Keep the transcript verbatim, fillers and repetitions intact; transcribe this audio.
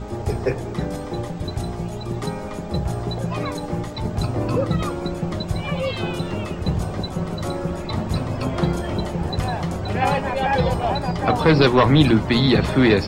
Après avoir mis le pays à feu et à